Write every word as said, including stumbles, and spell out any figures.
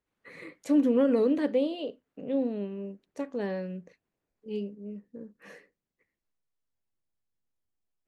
Trông chúng nó lớn thật ấy, nhưng mà chắc là thì